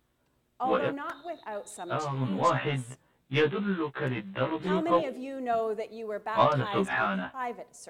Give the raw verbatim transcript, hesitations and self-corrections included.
Although not without some changes. How many of you know that you were baptized in private service?